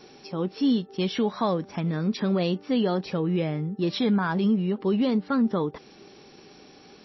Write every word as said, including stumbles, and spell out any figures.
球季结束后才能成为自由球员，也是马林鱼不愿放走他。